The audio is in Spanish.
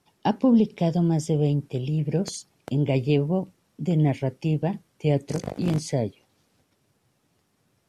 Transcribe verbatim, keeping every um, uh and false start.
Ha publicado más de veinte libros en gallego de narrativa, teatro y ensayo.